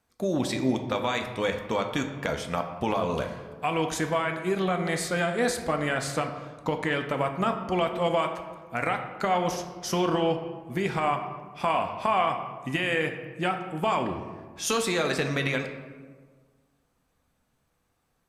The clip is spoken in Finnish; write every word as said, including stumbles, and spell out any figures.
Kuusi uutta vaihtoehtoa tykkäysnappulalle. Aluksi vain Irlannissa ja Espanjassa kokeiltavat nappulat ovat rakkaus, suru, viha, ha ha, jee ja vau. Sosiaalisen median